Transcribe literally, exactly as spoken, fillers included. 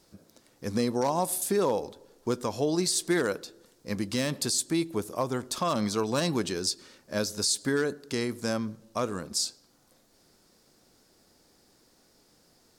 And they were all filled with the Holy Spirit and began to speak with other tongues or languages as the Spirit gave them utterance.